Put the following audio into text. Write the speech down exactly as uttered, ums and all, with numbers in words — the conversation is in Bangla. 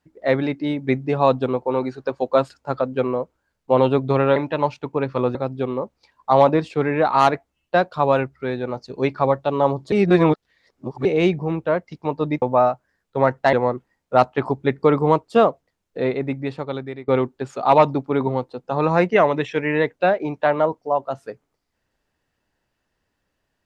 অ্যাবিলিটি বৃদ্ধি হওয়ার জন্য, কোনো কিছুতে ফোকাস থাকার জন্য, মনোযোগ ধরে রাখাটা নষ্ট করে ফেলা যাওয়ার জন্য আমাদের শরীরে আরেকটা খাবারের প্রয়োজন আছে। ওই খাবারটার নাম হচ্ছে এই ঘুমটা ঠিক মতো দিতে, বা তোমার টাইম, যেমন রাত্রে খুব লেট করে ঘুমাচ্ছ, এদিক দিয়ে সকালে দেরি করে উঠতেছো, আবার দুপুরে ঘুমাচ্ছ, তাহলে হয় কি আমাদের শরীরে একটা ইন্টারনাল ক্লক আছে,